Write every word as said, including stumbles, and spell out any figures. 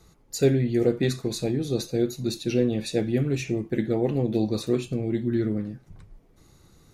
Целью Европейского союза остается достижение всеобъемлющего переговорного долгосрочного урегулирования.